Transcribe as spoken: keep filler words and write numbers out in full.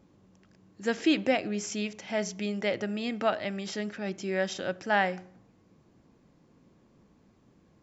the feedback received has been that the main board admission criteria should apply